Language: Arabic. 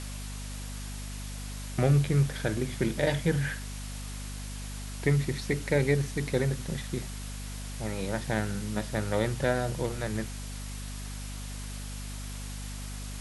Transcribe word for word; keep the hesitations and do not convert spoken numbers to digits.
ممكن تخليك في الآخر تمشي في سكة غير السكة اللي انت كنت ماشي فيها. يعني مثلا مثلا لو انت قلنا ان